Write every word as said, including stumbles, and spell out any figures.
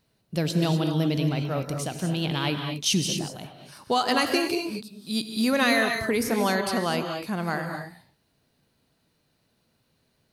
there's no one limiting my growth except for me, and I choose it that way. Well, and I think y- you and I are pretty similar to like kind of our